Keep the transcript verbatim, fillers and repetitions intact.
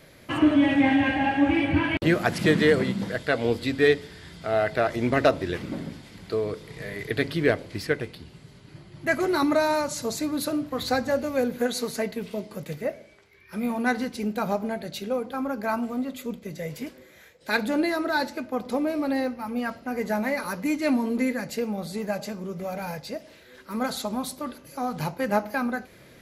আজকে যে ওই একটা মসজিদে একটা ইনভার্টার দিলেন, তো এটা কি বিষয়টা কি? দেখুন, আমরা শশীভূষণ প্রসাদ যাদব ওয়েলফেয়ার সোসাইটির পক্ষ থেকে আমি ওনার যে চিন্তা ভাবনাটা ছিল ওটা আমরা গ্রামগঞ্জে ছুটতে চাইছি। তার জন্যই আমরা আজকে প্রথমে মানে আমি আপনাকে জানাই, আদি যে মন্দির আছে, মসজিদ আছে, গুরুদ্বারা আছে, আমরা সমস্তটাকে ধাপে ধাপে আমরা